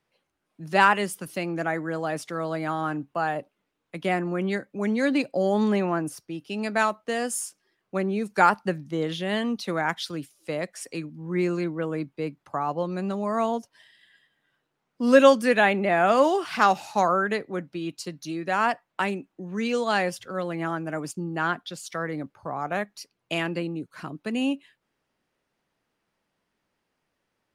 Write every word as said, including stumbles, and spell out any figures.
that is the thing that I realized early on. But again, when you're when you're the only one speaking about this, when you've got the vision to actually fix a really, really big problem in the world, little did I know how hard it would be to do that. I realized early on that I was not just starting a product and a new company,